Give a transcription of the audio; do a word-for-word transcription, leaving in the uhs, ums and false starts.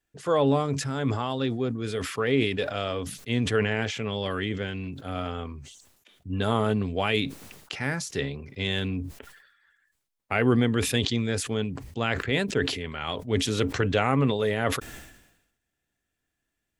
For a long time, Hollywood was afraid of international or even um, non-white casting. And I remember thinking this when Black Panther came out, which is a predominantly African